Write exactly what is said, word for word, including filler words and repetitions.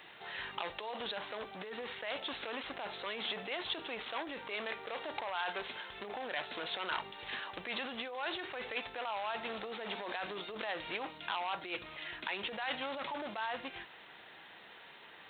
Ao todo, já são dezessete solicitações de destituição de Temer protocoladas no Congresso Nacional. O pedido de hoje foi feito pela Ordem dos Advogados do Brasil, a O A B. A entidade usa como base